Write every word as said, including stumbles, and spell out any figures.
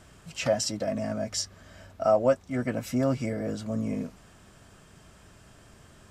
chassis dynamics. Uh, what you're going to feel here is when you